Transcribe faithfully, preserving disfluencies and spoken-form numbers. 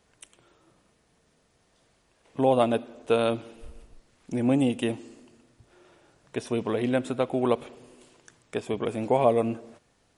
Loodan, et nii mõnigi, kes võib-olla hiljem seda kuulab, kes võib-olla siin kohal on,